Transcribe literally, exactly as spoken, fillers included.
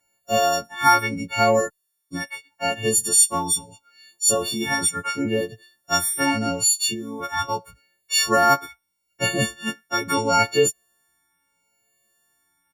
of having the power at his disposal. So he has recruited uh, Thanos to help trap Galactus